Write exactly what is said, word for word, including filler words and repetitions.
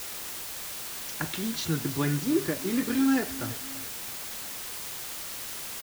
Отлично, ты блондинка или брюнетка?